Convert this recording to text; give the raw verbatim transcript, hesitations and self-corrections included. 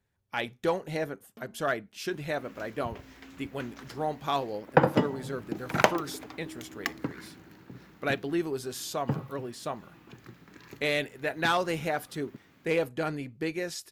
I don't have it. I'm sorry, I should have it, but I don't. The, when Jerome Powell and the Federal Reserve did their first interest rate increase, but I believe it was this summer, early summer, and that now they have to. They have done the biggest